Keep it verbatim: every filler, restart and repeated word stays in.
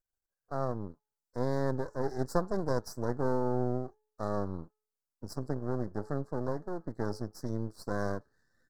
Um, and uh, it's something that's Lego, um, it's something really different for Lego because it seems that